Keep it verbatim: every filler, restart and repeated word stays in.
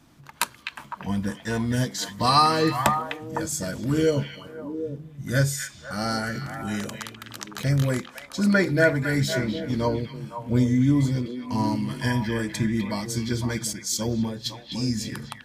on the M X five. Yes, I will. Yes, I will. Can't wait. Just make navigation, you know, when you're using um Android T V box, it just makes it so much easier.